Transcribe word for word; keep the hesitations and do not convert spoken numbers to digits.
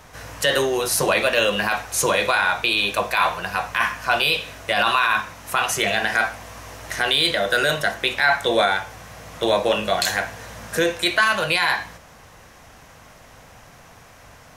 จะดูสวยกว่าเดิมนะครับสวยกว่าปีเก่าๆนะครับอ่ะคราวนี้เดี๋ยวเรามาฟังเสียงกันนะครับคราวนี้เดี๋ยวจะเริ่มจากปิกอัพตัวตัวบนก่อนนะครับคือกีตาร์ตัวเนี้ย